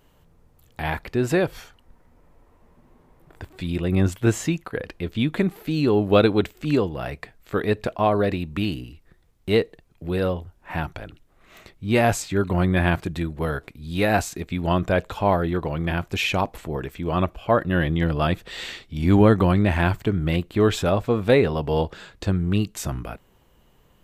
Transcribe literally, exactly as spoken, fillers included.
Act as if. The feeling is the secret. If you can feel what it would feel like for it to already be, it will happen. Yes, you're going to have to do work. Yes, if you want that car, you're going to have to shop for it. If you want a partner in your life, you are going to have to make yourself available to meet somebody.